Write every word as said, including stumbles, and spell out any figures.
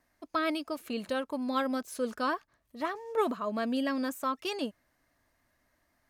म पानीको फिल्टरको मर्मत शुल्क राम्रो भाउमा मिलाउन सकेँ नि।